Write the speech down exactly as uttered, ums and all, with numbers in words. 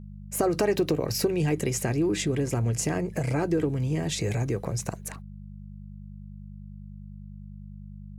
Salutare tuturor! Sunt Mihai Tristariu și urez la mulți ani Radio România și Radio Constanța.